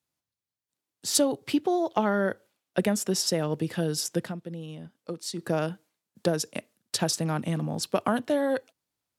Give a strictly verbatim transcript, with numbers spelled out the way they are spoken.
So people are against this sale because the company Otsuka does a- testing on animals, but aren't there